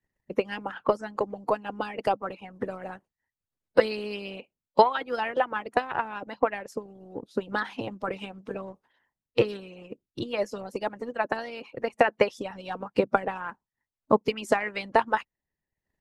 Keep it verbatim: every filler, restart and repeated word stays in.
que tengan más cosas en común con la marca, por ejemplo, ¿verdad? Eh, o ayudar a la marca a mejorar su, su imagen, por ejemplo. Eh, y eso, básicamente se trata de, de estrategias, digamos, que para optimizar ventas más